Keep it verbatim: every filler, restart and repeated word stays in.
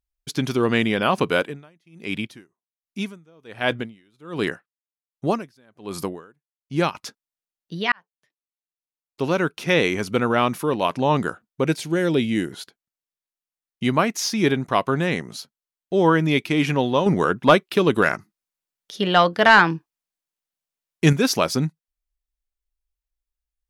into the Romanian alphabet in nineteen eighty-two, even though they had been used earlier. One example is the word yacht. Yacht. The letter K has been around for a lot longer, but it's rarely used. You might see it in proper names, or in the occasional loanword like kilogram. Kilogram. In this lesson,